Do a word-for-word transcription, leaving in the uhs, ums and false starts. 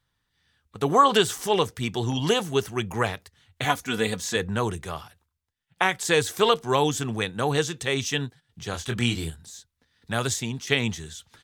But the world is full of people who live with regret after they have said no to God. Acts says Philip rose and went, no hesitation, just obedience. Now the scene changes.